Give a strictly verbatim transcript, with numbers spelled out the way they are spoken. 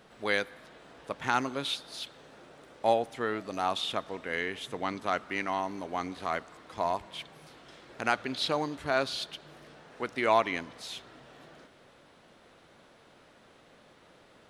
with the panelists all through the last several days, the ones I've been on, the ones I've caught, and I've been so impressed with the audience.